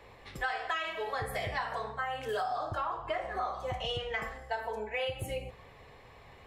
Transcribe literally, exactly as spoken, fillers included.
Rồi tay của mình sẽ là phần tay lỡ có kết hợp cho em nè, là phần ren xuyên